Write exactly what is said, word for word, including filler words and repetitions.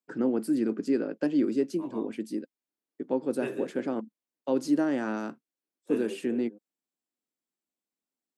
可能我自己都不记得，但是有一些镜头我是记得，就包括在对对对。火车上包鸡蛋呀，或者对对对。是那个